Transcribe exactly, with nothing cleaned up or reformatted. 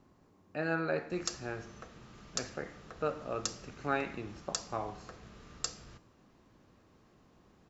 analysts has expected a decline in stock piles